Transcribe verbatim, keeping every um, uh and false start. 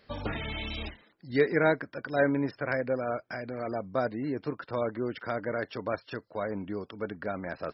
የኢራቅ ጠቅላይ ሚኒስትር ሃይደር አልአባዲ የቱርክ ተዋጊዎች ከሀገራቸው በአስቸኳይ እንዲወጡ በድጋሚ